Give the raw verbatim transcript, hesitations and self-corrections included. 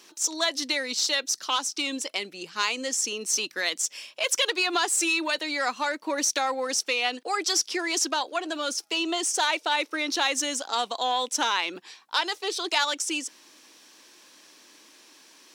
legendary ships, costumes, and behind-the-scenes secrets. It's going to be a must-see whether you're a hardcore Star Wars fan or just curious about one of the most famous sci-fi franchises of all time. Unofficial Galaxies